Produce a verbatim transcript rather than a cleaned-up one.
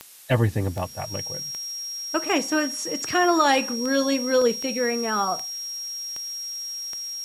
everything about that liquid. Okay, so it's it's kind of like really, really figuring out